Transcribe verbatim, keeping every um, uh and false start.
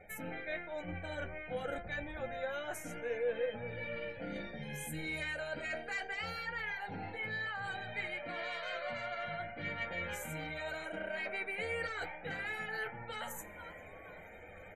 Supe contar por qué me odiaste. Quisiera detener en ti la vida. Quisiera revivir aquel pasado.